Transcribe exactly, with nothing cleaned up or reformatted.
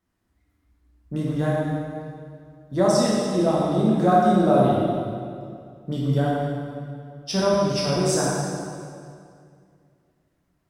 میگویند یازید ایرانیین گادین لاری. میگویند چرا بیچاره زن؟